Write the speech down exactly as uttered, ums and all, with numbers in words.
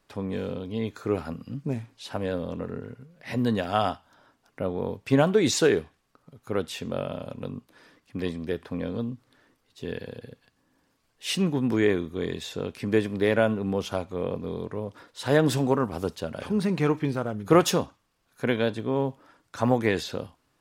대통령이 그러한 네. 사면을 했느냐라고 비난도 있어요. 그렇지만은 김대중 대통령은 이제 신군부에 의거해서 김대중 내란 음모 사건으로 사형 선고를 받았잖아요. 평생 괴롭힌 사람인데. 그렇죠. 그래가지고 감옥에서